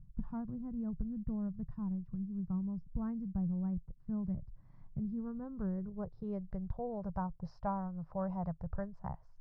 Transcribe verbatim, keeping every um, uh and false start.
but hardly had he opened the door of the cottage when he was almost blinded by the light that filled it, and he remembered what he had been told about the star on the forehead of the princess.